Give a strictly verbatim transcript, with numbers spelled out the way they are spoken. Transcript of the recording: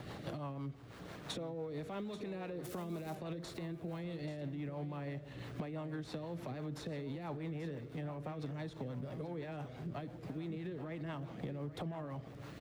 Um, so if I'm looking at it from an athletic standpoint and, you know, my my younger self, I would say, yeah, we need it. You know, if I was in high school, I'd be like, oh, yeah, I, we need it right now, you know, tomorrow.